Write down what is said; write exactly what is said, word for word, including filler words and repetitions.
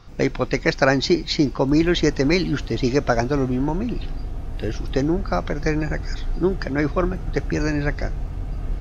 la hipoteca estará en cinco mil o siete mil y usted sigue pagando los mismos mil. Entonces usted nunca va a perder en esa casa, nunca, no hay forma que usted pierda en esa casa.